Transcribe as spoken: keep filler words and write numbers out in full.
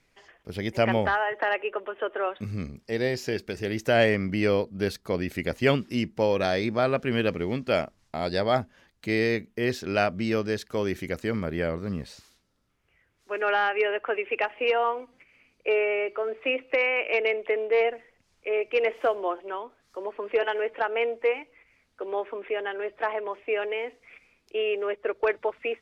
Pues aquí estamos. Encantada de estar aquí con vosotros. Uh-huh. Eres especialista en biodescodificación y por ahí va la primera pregunta. Allá va. ¿Qué es la biodescodificación, María Ordóñez? Bueno, la biodescodificación eh, consiste en entender eh, quiénes somos, ¿no? Cómo funciona nuestra mente, cómo funcionan nuestras emociones y nuestro cuerpo físico